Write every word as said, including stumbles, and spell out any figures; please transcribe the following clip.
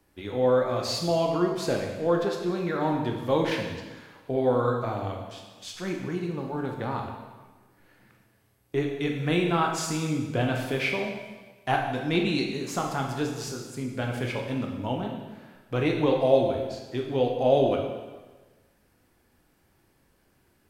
or a small group setting, or just doing your own devotions, or uh, straight reading the Word of God. It, it may not seem beneficial, at, maybe it, sometimes it doesn't seem beneficial in the moment, but it will always, it will always